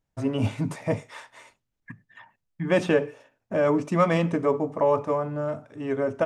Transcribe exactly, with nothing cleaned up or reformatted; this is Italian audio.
quasi niente. Invece, eh, ultimamente, dopo Proton, in realtà